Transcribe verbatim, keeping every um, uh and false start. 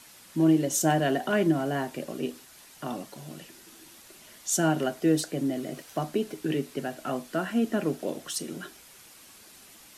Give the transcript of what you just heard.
Monille sairaille ainoa lääke oli alkoholi. Saarella työskennelleet papit yrittivät auttaa heitä rukouksilla.